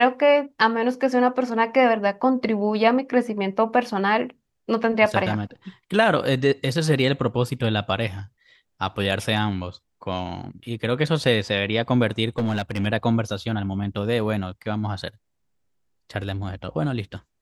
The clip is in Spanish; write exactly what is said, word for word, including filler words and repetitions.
Creo que a menos que sea una persona que de verdad contribuya a mi crecimiento personal, no tendría pareja. Exactamente. Claro, es de- ese sería el propósito de la pareja, apoyarse ambos. Con... Y creo que eso se, se debería convertir como en la primera conversación al momento de, bueno, ¿qué vamos a hacer? Charlemos de todo. Bueno, listo.